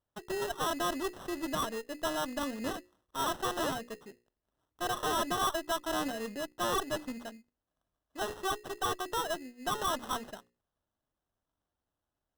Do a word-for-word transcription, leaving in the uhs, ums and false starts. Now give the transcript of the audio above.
आधारभूत सुविधाहरू उपलब्ध हुन आशा रहेको थियो, तर आधा उपकरणहरू बेकार देखिन्छन् र स्वच्छताको त एकदम अभाव छ।